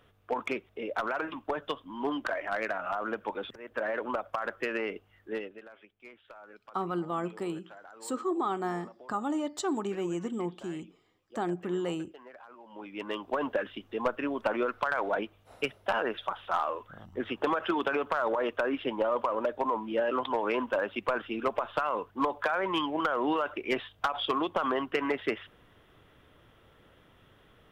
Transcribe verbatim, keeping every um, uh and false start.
porque eh, hablar de impuestos nunca es agradable, porque eso debe traer una parte de அவள் வாழ்க்கை சுகமான கவலையற்ற முடிவை எதிர்நோக்கி தன் பிள்ளை muy bien en cuenta. El sistema tributario del Paraguay está desfasado. El sistema tributario del Paraguay está diseñado para una economía de los noventa, es decir, para el siglo pasado. No cabe ninguna duda que es absolutamente necesario